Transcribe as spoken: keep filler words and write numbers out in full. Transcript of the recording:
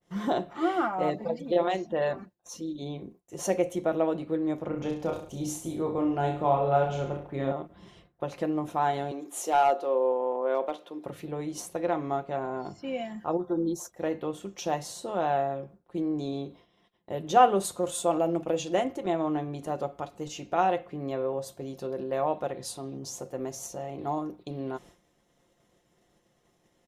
Ah, E bellissimo. praticamente sì, sai che ti parlavo di quel mio progetto artistico con i collage, per cui ho- qualche anno fa ho iniziato e ho aperto un profilo Instagram che ha Sì, avuto un discreto successo e quindi eh, già lo scorso, l'anno precedente mi avevano invitato a partecipare, e quindi avevo spedito delle opere che sono state messe in, on- in